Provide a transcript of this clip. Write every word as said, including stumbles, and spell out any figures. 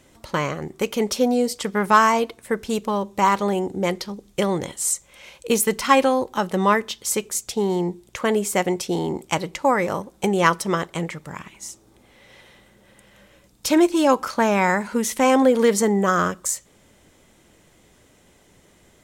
plan that continues to provide for people battling mental illness is the title of the March sixteenth, twenty seventeen editorial in the Altamont Enterprise. Timothy O'Clair, whose family lives in Knox,